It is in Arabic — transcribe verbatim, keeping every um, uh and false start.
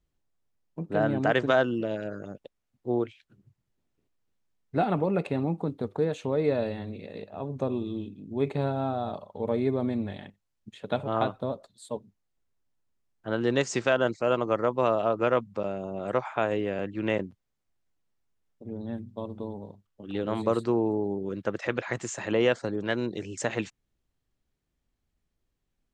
لا، ممكن هي انت عارف ممكن. بقى ال- قول. لا انا بقول لك هي ممكن تبقية شوية يعني، افضل وجهة قريبة منا يعني، مش هتاخد اه، حتى وقت في الصبر. انا اللي نفسي فعلا فعلا اجربها، اجرب آه، اروحها، هي اليونان. اليونان برضو مكان اليونان لذيذ. برضو، انت بتحب الحاجات الساحلية، فاليونان الساحل